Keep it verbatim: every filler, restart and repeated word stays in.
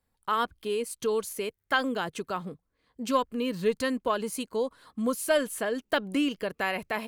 آپ کے اسٹور سے تنگ آ چکا ہوں جو اپنی ریٹرن پالیسی کو مسلسل تبدیل کرتا رہتا ہے۔